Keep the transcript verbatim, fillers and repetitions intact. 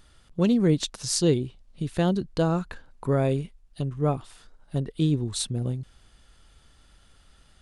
When he reached the sea, he found it dark, grey, and rough, and evil-smelling.